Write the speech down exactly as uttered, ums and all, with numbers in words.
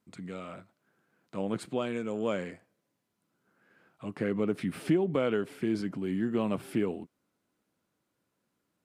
to God. Don't explain it away. Okay, but if you feel better physically, you're going to feel